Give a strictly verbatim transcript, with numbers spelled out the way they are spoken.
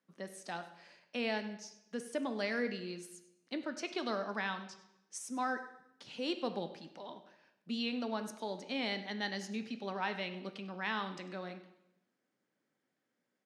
this stuff. And the similarities, in particular, around smart, capable people being the ones pulled in, and then as new people arriving, looking around and going,